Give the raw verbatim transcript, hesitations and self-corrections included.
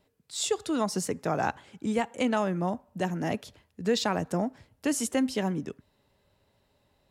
surtout dans ce secteur-là, il y a énormément d'arnaques, de charlatans, de systèmes pyramidaux.